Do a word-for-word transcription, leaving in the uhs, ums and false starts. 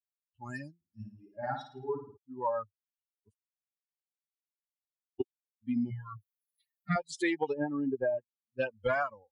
plan, and we ask, Lord, through our be more not just able to enter into that that battle